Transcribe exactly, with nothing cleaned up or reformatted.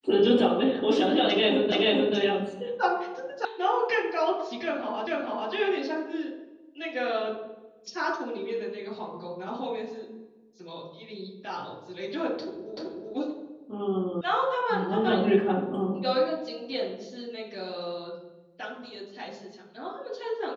这就长辈，我想想应该也是应该也是这样子。然后更高级更好啊更好啊，就有点像是那个插图里面的那个皇宫，然后后面是什么一零一大楼之类，就很突兀突兀。嗯。然后他们他们有一个景点是那个当地的菜市场，然后他们菜市场